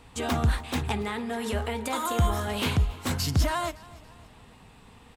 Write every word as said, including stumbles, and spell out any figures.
And I know you're a dirty boy. She just